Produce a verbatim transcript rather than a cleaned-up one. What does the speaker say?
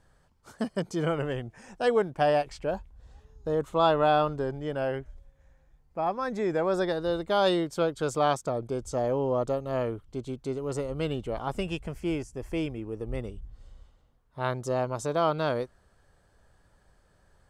Do you know what I mean? They wouldn't pay extra. They would fly around and, you know, but mind you, there was a the guy who spoke to us last time did say, oh, I don't know, did you did it was it a mini drone? I think he confused the Fimi with a mini, and um, I said, oh no, it